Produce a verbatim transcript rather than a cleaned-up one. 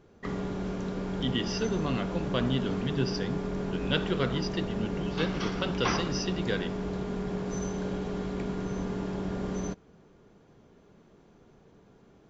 Il est seulement accompagné d'un médecin, d'un naturaliste et d'une douzaine de fantassins sénégalais.